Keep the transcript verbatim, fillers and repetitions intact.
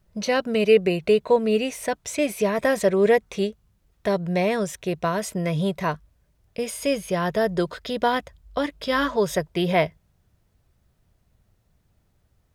जब मेरे बेटे को मेरी सबसे ज्यादा जरूरत थी तब मैं उसके पास नहीं था। इससे ज्यादा दुख की बात और क्या हो सकती है?